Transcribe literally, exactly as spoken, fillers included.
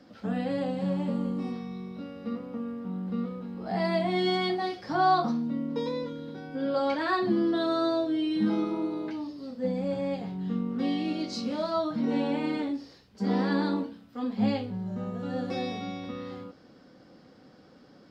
pray. When I call, Lord, I know you there. Reach your hand down from heaven.